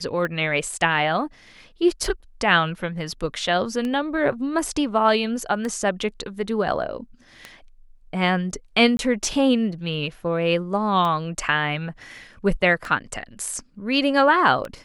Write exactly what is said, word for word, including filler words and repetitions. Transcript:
ordinary style, he took down from his bookshelves a number of musty volumes on the subject of the duello, and entertained me for a long time with their contents, reading aloud